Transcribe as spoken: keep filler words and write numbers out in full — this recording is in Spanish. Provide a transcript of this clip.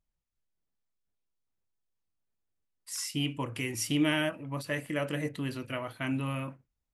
Sí, porque encima, vos sabés que la otra vez estuve yo trabajando